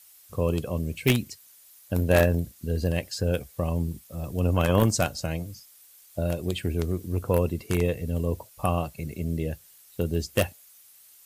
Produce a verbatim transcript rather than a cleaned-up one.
recorded on retreat, and then there's an excerpt from uh, one of my own satsangs, uh, which was re- recorded here in a local park in India. So there's def-